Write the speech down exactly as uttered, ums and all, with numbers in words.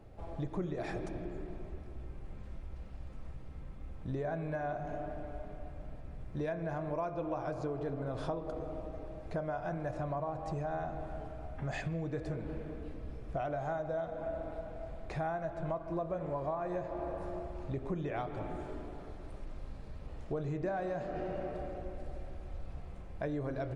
لكل أحد، لأن لأنها مراد الله عز وجل من الخلق، كما أن ثمراتها محمودة. فعلى هذا كانت مطلبا وغاية لكل عاقل. والهداية أيها الأبناء